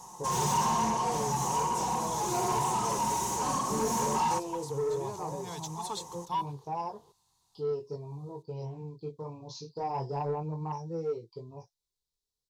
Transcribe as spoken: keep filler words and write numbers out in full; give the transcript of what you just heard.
comentar que tenemos lo que es un tipo de música, ya hablando más de que no es